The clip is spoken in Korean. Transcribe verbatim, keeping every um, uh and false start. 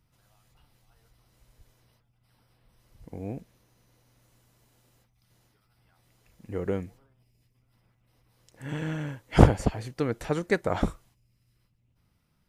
오, 여름. 야, 사십 도면 타 죽겠다.